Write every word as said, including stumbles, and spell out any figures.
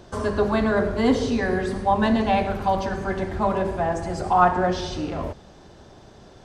That the winner of this year's Woman in Agriculture for Dakota Fest is Audra Shields.